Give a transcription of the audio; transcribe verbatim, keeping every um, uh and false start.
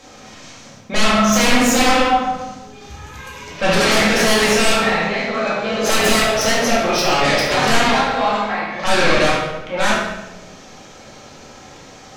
ma senza facciamo senza senza, senza bruciare. Aspettiamo. Allora, una